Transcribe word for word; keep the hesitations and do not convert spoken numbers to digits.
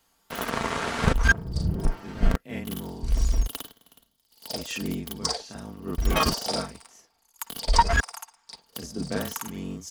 Animals, each leaf where sound replaces sight, as the best means